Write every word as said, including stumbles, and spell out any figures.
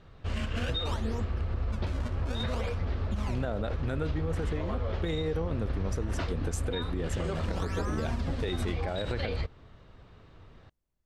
No, no, no nos vimos ese día, pero nos vimos a los siguientes tres días en la cafetería. Sí, sí, cabe recalcar.